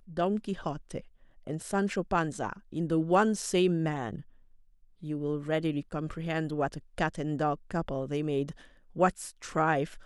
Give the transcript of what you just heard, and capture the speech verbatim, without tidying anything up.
Don Quixote and Sancho Panza in the one same man, you will readily comprehend what a cat and dog couple they made, what strife,